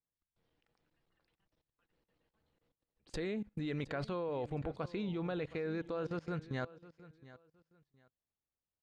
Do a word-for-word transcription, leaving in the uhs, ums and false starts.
Sí, y en mi caso fue un poco así, yo me alejé de todas esas enseñanzas.